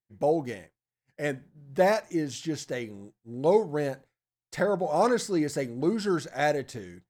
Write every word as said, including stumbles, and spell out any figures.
bowl game. And that is just a low rent, terrible. Honestly, it's a loser's attitude